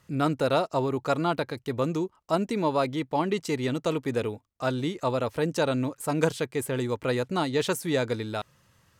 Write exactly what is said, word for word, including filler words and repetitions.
ನಂತರ ಅವರು ಕರ್ನಾಟಕಕ್ಕೆ ಬಂದು ಅಂತಿಮವಾಗಿ ಪಾಂಡಿಚೇರಿಯನ್ನು ತಲುಪಿದರು, ಅಲ್ಲಿ ಅವರ ಫ್ರೆಂಚರನ್ನು ಸಂಘರ್ಷಕ್ಕೆ ಸೆಳೆಯುವ ಪ್ರಯತ್ನ ಯಶಸ್ವಿಯಾಗಲಿಲ್ಲ.